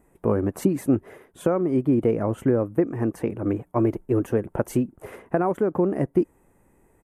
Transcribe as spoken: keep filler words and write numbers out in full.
Boje Mathiesen, som ikke i dag afslører, hvem han taler med om et eventuelt parti. Han afslører kun, at det